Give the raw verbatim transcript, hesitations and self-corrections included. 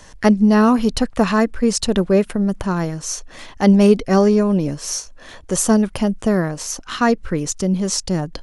And now he took the high priesthood away from Matthias, and made Elioneus, the son of Cantheras, high priest in his stead.